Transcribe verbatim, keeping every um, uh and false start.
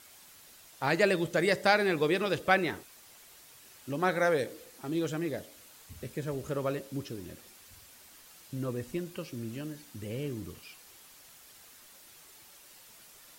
A ella le gustaría estar en el gobierno de España. Lo más grave, amigos y amigas, es que ese agujero vale mucho dinero. novecientos millones de euros.